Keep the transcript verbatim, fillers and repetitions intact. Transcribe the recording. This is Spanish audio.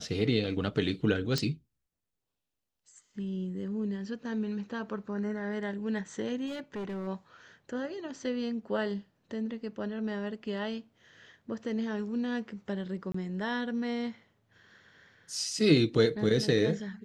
serie, alguna película, algo así. Sí, de una. Yo también me estaba por poner a ver alguna serie, pero todavía no sé bien cuál. Tendré que ponerme a ver qué hay. ¿Vos tenés alguna que- para recomendarme? Sí, puede, puede ¿Alguna que ser. hayas